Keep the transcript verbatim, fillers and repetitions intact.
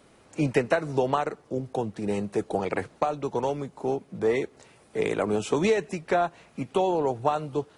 intentar domar un continente con el respaldo económico de eh, la Unión Soviética y todos los bandos